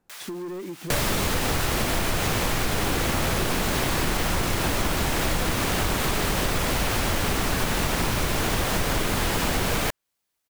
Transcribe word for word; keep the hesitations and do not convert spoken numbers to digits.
Store i kveld.